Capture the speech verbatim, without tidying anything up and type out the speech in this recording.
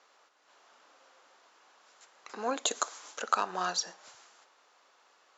мультик про камазы